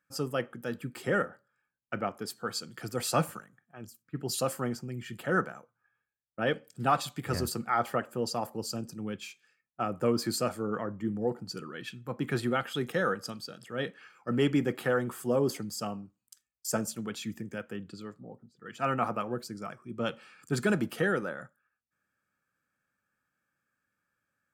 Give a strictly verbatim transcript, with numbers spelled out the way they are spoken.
So like that you care about this person because they're suffering, and people suffering is something you should care about, right? Not just because yeah. of some abstract philosophical sense in which uh, those who suffer are due moral consideration, but because you actually care in some sense, right? Or maybe the caring flows from some sense in which you think that they deserve moral consideration. I don't know how that works exactly, but there's going to be care there.